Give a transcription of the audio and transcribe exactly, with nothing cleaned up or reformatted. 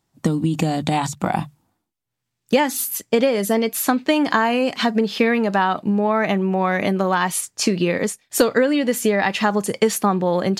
the Uyghur diaspora. Yes, it is. And it's something I have been hearing about more and more in the last two years. So earlier this year, I traveled to Istanbul in